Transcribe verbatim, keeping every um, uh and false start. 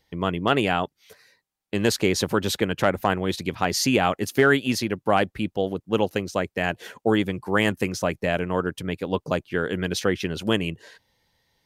money, money out. In this case, if we're just going to try to find ways to give high C out, it's very easy to bribe people with little things like that, or even grand things like that in order to make it look like your administration is winning.